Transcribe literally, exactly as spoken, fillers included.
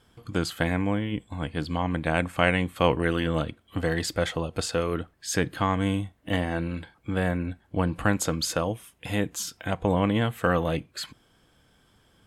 This family, like his mom and dad fighting, felt really like very special episode sitcom-y. And then when Prince himself hits Apollonia for like